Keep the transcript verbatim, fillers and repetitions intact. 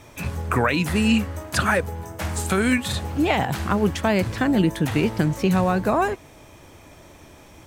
gravy type food? Yeah, I would try a tiny little bit and see how I go.